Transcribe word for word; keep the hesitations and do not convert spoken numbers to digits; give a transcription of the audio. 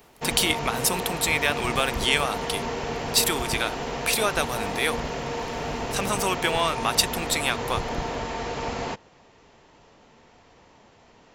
특히 만성 통증에 대한 올바른 이해와 함께 치료 의지가 필요하다고 하는데요. 삼성서울병원 마취통증의학과